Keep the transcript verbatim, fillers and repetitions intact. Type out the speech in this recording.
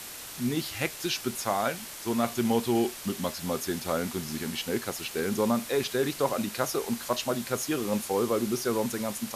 nicht hektisch bezahlen, so nach dem Motto, mit maximal zehn Teilen können Sie sich an die Schnellkasse stellen, sondern ey, stell dich doch an die Kasse und quatsch mal die Kassiererin voll, weil du bist ja sonst den ganzen Tag